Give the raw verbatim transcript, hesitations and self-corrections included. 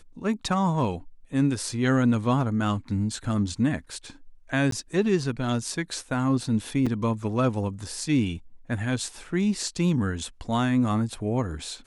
Lake Tahoe in the Sierra Nevada mountains comes next, as it is about six thousand feet above the level of the sea and has three steamers plying on its waters.